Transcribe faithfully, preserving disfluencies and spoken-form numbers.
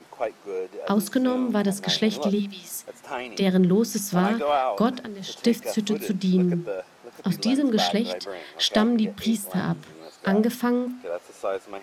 Ausgenommen war das Geschlecht Levis, deren Los es war, Gott an der Stiftshütte zu dienen. Aus diesem Geschlecht stammen die Priester ab, angefangen